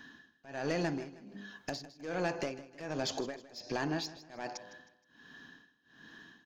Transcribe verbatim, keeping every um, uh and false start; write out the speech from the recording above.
Paral·lelament, es millora la tècnica de les cobertes planes d'excavat.